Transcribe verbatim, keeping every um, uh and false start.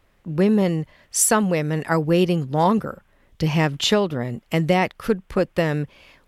women, some women are waiting longer to have children, and that could put them